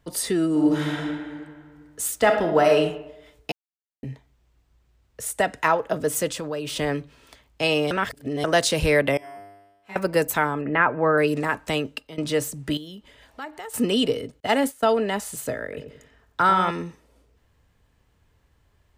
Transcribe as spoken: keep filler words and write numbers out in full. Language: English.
to step away and step out of a situation and not let your hair down. Have a good time, not worry, not think, and just be. Like, that's needed. That is so necessary. Um,